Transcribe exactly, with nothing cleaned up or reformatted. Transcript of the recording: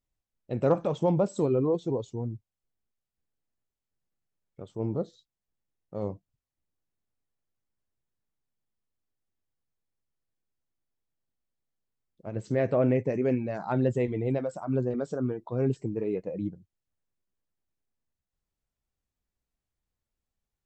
انت رحت اسوان بس ولا الاقصر واسوان؟ اسوان بس. اه. انا سمعت اه ان هي تقريبا عامله زي من هنا، مثلا عامله زي مثلا من القاهره لاسكندريه تقريبا.